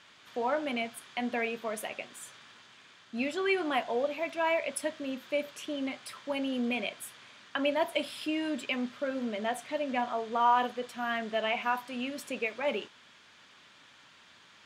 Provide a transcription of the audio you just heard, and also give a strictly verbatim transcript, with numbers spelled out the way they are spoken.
four minutes and thirty-four seconds. Usually with my old hairdryer, it took me fifteen, twenty minutes. I mean, that's a huge improvement. That's cutting down a lot of the time that I have to use to get ready.